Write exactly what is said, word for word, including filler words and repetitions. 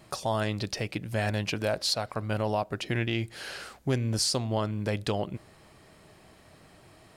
inclined to take advantage of that sacramental opportunity when the someone they don't